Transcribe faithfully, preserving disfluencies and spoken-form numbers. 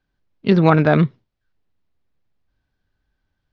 is one of them.